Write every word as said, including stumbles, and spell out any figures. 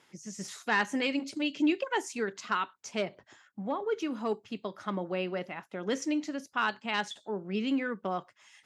This is fascinating to me. Can you give us your top tip? What would you hope people come away with after listening to this podcast or reading your book